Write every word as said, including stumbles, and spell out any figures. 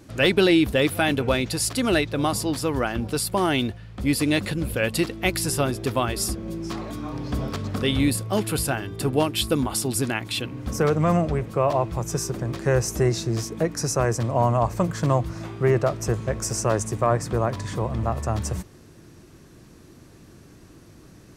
They believe they've found a way to stimulate the muscles around the spine using a converted exercise device. They use ultrasound to watch the muscles in action. So at the moment we've got our participant Kirsty. She's exercising on our functional readaptive exercise device. We like to shorten that down to